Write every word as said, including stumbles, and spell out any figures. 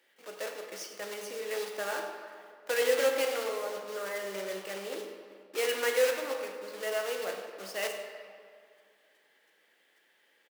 porque sí, también sí le gustaba, pero yo creo que no, no era el nivel que a mí, y el mayor como que pues le daba igual, o sea,